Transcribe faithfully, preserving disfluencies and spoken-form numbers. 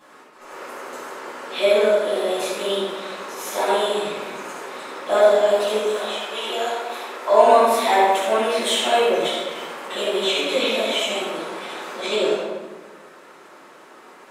Hello, it's me, Cyan. Other active video almost have twenty subscribers. Okay, be sure to hit the subscribe button.